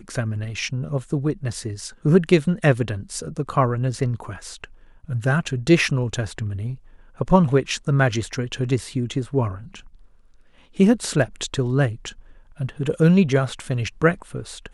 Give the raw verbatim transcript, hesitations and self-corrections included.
examination of the witnesses who had given evidence at the coroner's inquest, and that additional testimony upon which the magistrate had issued his warrant. He had slept till late, and had only just finished breakfast